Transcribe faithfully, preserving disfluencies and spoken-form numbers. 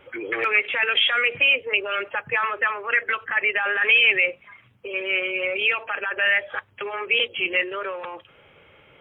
Visto che c'è lo sciame sismico, non sappiamo, siamo pure bloccati dalla neve. E io ho parlato adesso con un vigile e loro